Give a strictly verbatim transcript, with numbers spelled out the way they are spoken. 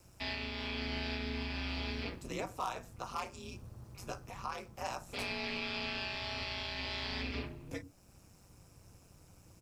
to the F five, the high E to the high F. Pick